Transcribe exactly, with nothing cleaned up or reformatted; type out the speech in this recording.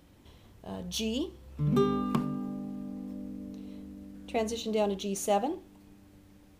uh, G, transition down to G seven,